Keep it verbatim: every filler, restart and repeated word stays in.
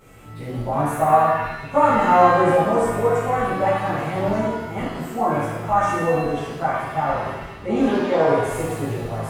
James Bond style. The problem, however, is that most sports cars with that kind of handling and performance are costly over just for practicality. They usually carry a six-digit price